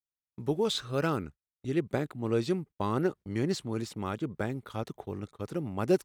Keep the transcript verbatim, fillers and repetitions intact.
بہٕ گوس حٲران ییٚلہ بینک ملٲزم پانہٕ میٲنس مٲلس ماجہ بینک کھاتہٕ کھولنہٕ خٲطرٕ مدد